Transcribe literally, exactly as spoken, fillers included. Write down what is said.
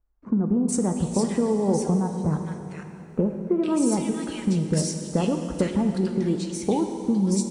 の便すらと交渉を行った。レッスルマニアシックスにてザ・ロックと対峙するオースティンに